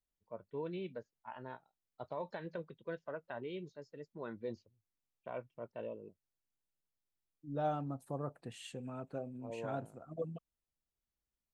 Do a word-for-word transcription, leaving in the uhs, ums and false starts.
كرتوني، بس انا اتوقع ان انت ممكن تكون اتفرجت عليه، مسلسل اسمه انفينسيبل. مش عارف اتفرجت عليه ولا لا. لا ما اتفرجتش، ما ت- مش هو عارف اول مرة.